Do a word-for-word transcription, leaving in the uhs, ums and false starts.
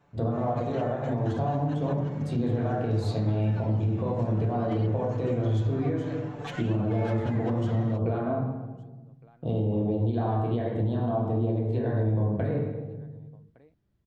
Tomando la batería, la verdad que me gustaba mucho. Sí que es verdad que se me complicó con el tema del deporte y los estudios. Y bueno, ya lo dejé un poco en segundo plano. Eh, vendí la batería que tenía, una batería eléctrica que me compré.